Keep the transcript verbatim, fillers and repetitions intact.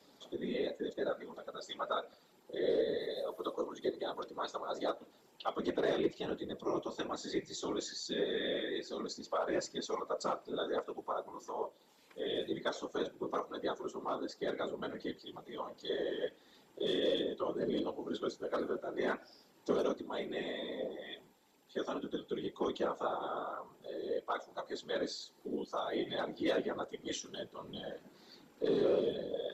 η εταιρεία ραβίματα καταστήματα ε, όπου το κόσμο βγαίνει για να προετοιμάσει τα μαγαζιά του. Από εκεί πέρα η αλήθεια είναι ότι είναι πρώτο θέμα συζήτηση σε όλες τις, σε όλες τις παρέες και σε όλα τα chat. Δηλαδή αυτό που παρακολουθώ, ε, ειδικά στο Facebook, που υπάρχουν διάφορες ομάδες και εργαζομένων και επιχειρηματιών και ε, των Ελλήνων που βρίσκονται στη Μεγάλη Βρετανία. Το ερώτημα είναι ποιο θα είναι το τελετουργικό και αν θα ε, υπάρχουν κάποιες μέρες που θα είναι αργία για να τιμήσουν τον, ε,